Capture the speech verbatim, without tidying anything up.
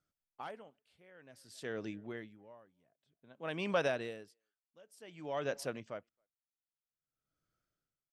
I don't care necessarily where you are yet. And what I mean by that is, let's say you are that seventy-five